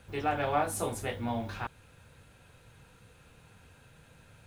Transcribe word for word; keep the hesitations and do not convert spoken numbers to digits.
เดดไลน์แปลว่าส่งสิบเอ็ดโมงค่ะ